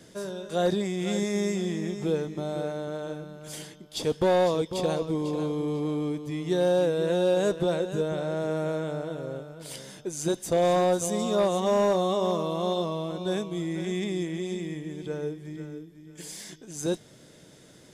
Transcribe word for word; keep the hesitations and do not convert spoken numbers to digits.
غریب من که با کبودی بدن ز تازیانه می روی.